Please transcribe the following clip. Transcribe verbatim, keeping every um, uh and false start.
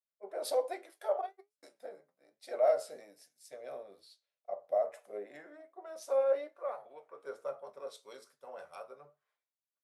o pessoal tem que ficar mais, tirar esse, esse menos apático aí e começar a ir para a rua protestar contra as coisas que estão erradas, não?